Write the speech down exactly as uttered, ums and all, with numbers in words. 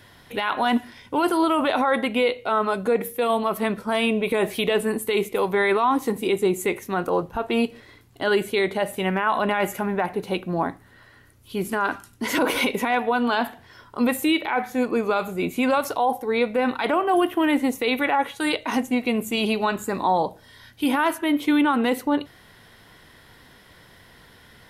That one, it was a little bit hard to get um, a good film of him playing because he doesn't stay still very long since he is a six month old puppy. At least here testing him out. Oh, now he's coming back to take more. He's not. Okay, so I have one left. Um, but Steve absolutely loves these. He loves all three of them. I don't know which one is his favorite actually. As you can see, he wants them all. He has been chewing on this one.